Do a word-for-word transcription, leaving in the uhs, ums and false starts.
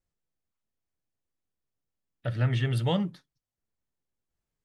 افلام جيمس بوند.